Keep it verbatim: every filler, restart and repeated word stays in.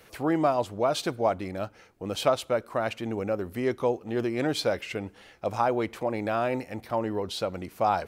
three miles west of Wadena when the suspect crashed into another vehicle near the intersection of Highway twenty-nine and County Road seventy-five.